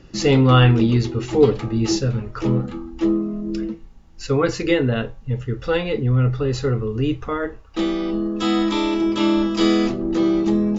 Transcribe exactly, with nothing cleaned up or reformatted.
Same line we used before with the B seven chord. So once again, that if you're playing it and you want to play sort of a lead part,